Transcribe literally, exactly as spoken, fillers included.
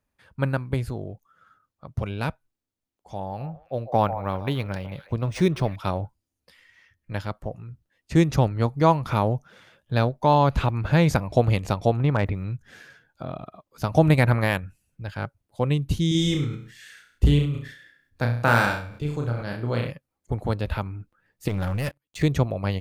มันนำไปสู่เอ่อผลลัพธ์ขององค์กรของเราได้อย่างไรเนี่ยคุณต้องชื่นชมเขานะครับผมชื่นชมยกย่องเขาแล้วก็ทำให้สังคมเห็นสังคมนี่หมายถึงเอ่อสังคมในการทำงานนะครับคนในทีมทีมต่างๆที่คุณทำงานด้วยเนี่ยคุณควรจะทำสิ่งเหล่าเนี้ยชื่นชมออกมา